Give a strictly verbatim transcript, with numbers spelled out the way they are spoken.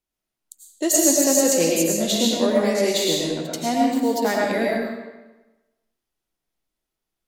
This necessitates a mission organization of ten full-time air